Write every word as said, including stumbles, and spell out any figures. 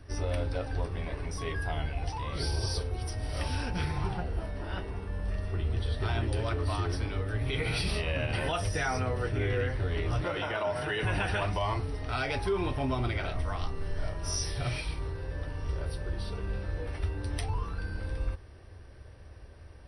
It's a death warping that can save time in this game. Sweet. What do you just I have luck boxing over here. Yeah. Luck down over here. Crazy. Oh, you got all three of them with one bomb? Uh, I got two of them with one bomb and I got a drop. So. That's pretty sick.